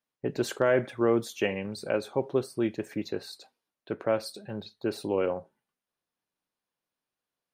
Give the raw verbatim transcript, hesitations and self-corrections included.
It described Rhodes-James as hopelessly defeatist, depressed and disloyal.